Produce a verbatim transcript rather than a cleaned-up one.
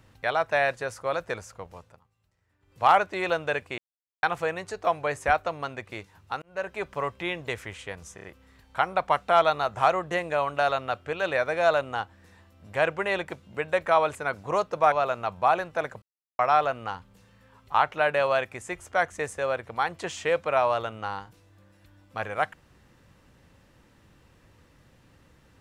ఎలా తయారు చేసుకోవాలో తెలుసుకోబోతున్నాం. భారతీయులందరికీ ఎనభై నుంచి తొంభై శాతం మందికి అందరికీ ప్రోటీన్ డెఫిషియన్సీ. కండ పట్టాలన్నా, దారుఢ్యంగా ఉండాలన్నా, పిల్లలు ఎదగాలన్నా, గర్భిణీలకి బిడ్డకు కావాల్సిన గ్రోత్ బాగాలన్నా, బాలింతలకు పడాలన్నా, ఆటలాడేవారికి, సిక్స్ ప్యాక్స్ చేసేవారికి మంచి షేప్ రావాలన్నా, మరి రక్